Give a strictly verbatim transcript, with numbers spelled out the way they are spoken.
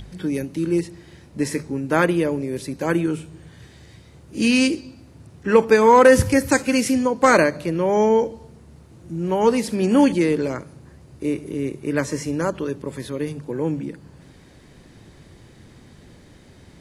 estudiantiles de secundaria, universitarios. Y lo peor es que esta crisis no para, que no, no disminuye la, eh, eh, el asesinato de profesores en Colombia.